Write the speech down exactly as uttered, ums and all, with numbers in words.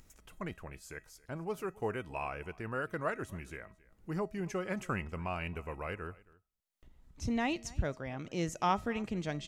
sixth, twenty twenty-six, and was recorded live at the American Writers Museum. We hope you enjoy entering the mind of a writer. Tonight's program is offered in conjunction